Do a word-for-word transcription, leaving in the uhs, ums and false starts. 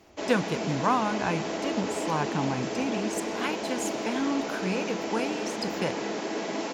Don't get me wrong, I didn't slack on my duties, I just found creative ways to fit